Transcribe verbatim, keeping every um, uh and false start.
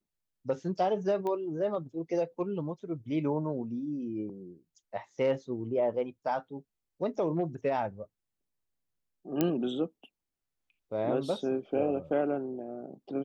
بس انت عارف، زي بقول زي ما بتقول كده، كل مطرب ليه لونه وليه احساسه وليه اغاني بتاعته، وانت والمود بتاعك بقى. امم بالظبط. فاهم بس بس ف... فعلا فعلا